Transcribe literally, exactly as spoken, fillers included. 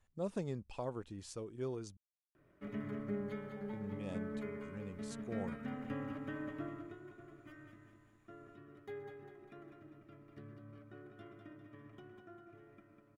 Nothing in poverty so ill as men to grinning scorn.